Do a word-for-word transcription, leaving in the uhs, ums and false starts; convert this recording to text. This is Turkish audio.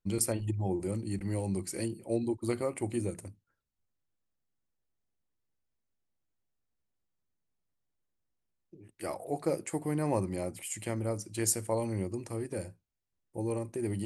Önce sen yirmi oluyorsun. yirmiye on dokuz. En, on dokuza kadar çok iyi zaten. Ya o kadar çok oynamadım ya. Küçükken biraz C S falan oynuyordum tabii de. Valorant değil de